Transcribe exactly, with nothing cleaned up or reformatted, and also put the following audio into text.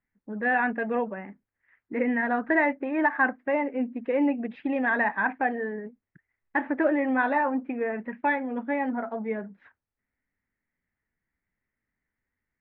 وده عن تجربة يعني. لأن لو طلعت تقيلة حرفيا انت كأنك بتشيلي معلقة، عارفة ال... عارفة تقلي المعلقة وانت بترفعي الملوخية، نهار أبيض.